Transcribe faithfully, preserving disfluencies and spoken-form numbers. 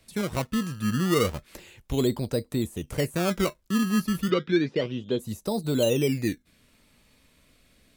rapide du loueur. Pour les contacter, c'est très simple, il vous suffit d'appeler les services d'assistance de la L L D.